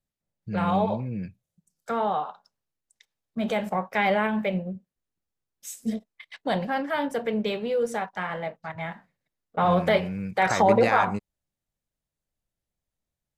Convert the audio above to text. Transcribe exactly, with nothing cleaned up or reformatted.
อืแล้วมก็เมแกนฟ็อกกลายร่างเป็นเหมือนค่อนข้างจะเป็นเดวิลซาตานอะไรประมาณเนี้ยอืแล้วแต่มแต่ไข่เขาด้วยความ วิญญาณ